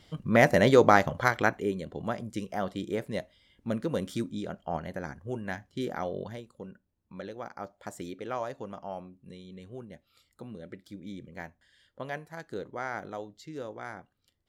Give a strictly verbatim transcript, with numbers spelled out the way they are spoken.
แม้แต่นโยบายของภาครัฐเองอย่างผมว่าจริงๆ แอล ที เอฟ เนี่ยมันก็เหมือน คิว อี อ่อนๆในตลาดหุ้นนะที่เอาให้คนมันเรียกว่าเอาภาษีไปล่อให้คนมาออมในในหุ้นเนี่ยก็เหมือนเป็น คิว อี เหมือนกันเพราะงั้นถ้าเกิดว่าเราเชื่อว่า